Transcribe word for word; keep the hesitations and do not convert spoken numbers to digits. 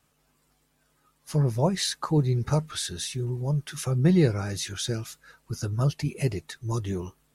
For voice coding purposes, you will want to familiarize yourself with the Multi-Edit module.